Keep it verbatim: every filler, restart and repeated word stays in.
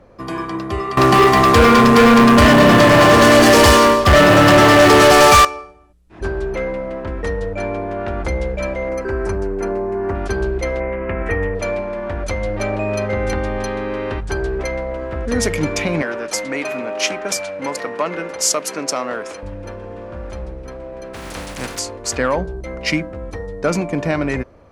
Here's a container that's made from the cheapest, most abundant substance on Earth. It's sterile, cheap, doesn't contaminate it.